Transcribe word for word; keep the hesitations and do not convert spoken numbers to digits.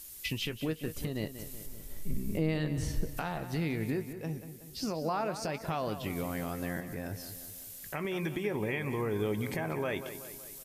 relationship with the tenant. And, ah, dude, it, just a lot of psychology going on there, I guess. I mean, to be a landlord, though, you kind of like,